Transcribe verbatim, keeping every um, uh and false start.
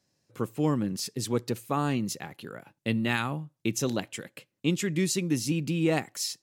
Performance is what defines Acura, and now it's electric. Introducing the Z D X,